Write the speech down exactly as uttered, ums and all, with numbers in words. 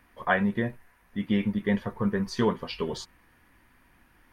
einige, die gegen die Genfer Konvention verstoßen.